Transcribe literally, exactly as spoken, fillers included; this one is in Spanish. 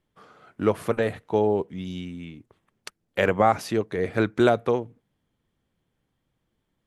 lo fresco y herbáceo que es el plato,